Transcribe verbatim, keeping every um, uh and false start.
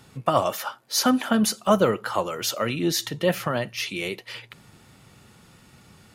Above, sometimes other colors are used to differentiate